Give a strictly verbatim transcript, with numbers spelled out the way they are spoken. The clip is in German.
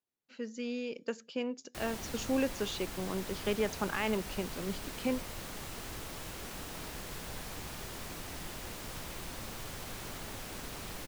Für sie das Kind, äh, zur Schule zu schicken und ich rede jetzt von einem Kind und nicht die Kin